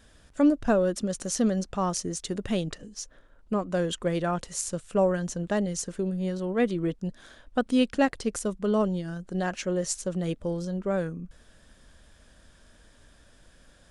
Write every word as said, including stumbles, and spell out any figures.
From the poets Mister Symonds passes to the painters, not those great artists of Florence and Venice of whom he has already written, but the eclectics of Bologna, the naturalists of Naples and Rome.